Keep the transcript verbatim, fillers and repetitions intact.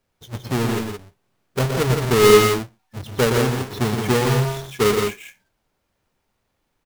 to Bethel Bay Presbyterian Saint John's Church.